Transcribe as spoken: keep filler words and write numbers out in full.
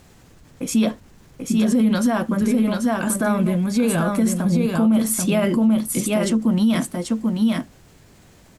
Decía. Entonces uno se da cuenta, entonces uno se da hasta dónde hemos llegado, que está muy comercial, comercial, está hecho con I A, está hecho con I A.